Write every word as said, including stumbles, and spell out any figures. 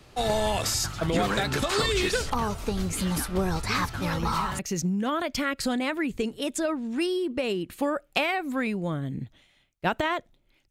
I'm You're back to the lead. All things in this world have their laws. Tax is not a tax on everything. It's a rebate for everyone. Got that?